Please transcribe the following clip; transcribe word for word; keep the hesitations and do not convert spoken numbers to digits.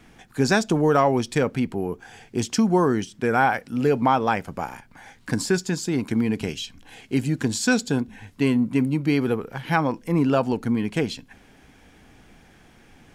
Because that's the word I always tell people. It's two words that I live my life by: consistency and communication. If you're consistent, then, then you'll be able to handle any level of communication.